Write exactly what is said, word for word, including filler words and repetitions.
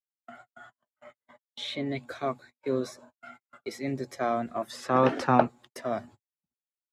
Shinnecock Hills is in the Town of Southampton.